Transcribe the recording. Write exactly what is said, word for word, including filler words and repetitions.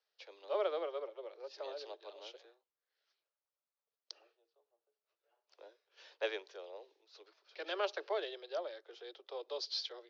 Čo mnou? Dobre, dobre, dobre, dobre. Zatiaľ niečo napadne, tyjo. Ne? Neviem, tyjo, no. Musel bych popřemýšľať. Keď nemáš, tak poď, ideme ďalej, akože je tu toho dosť z čoho